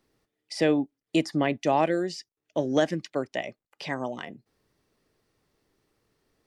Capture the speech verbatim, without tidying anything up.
So it's my daughter's eleventh birthday, Caroline.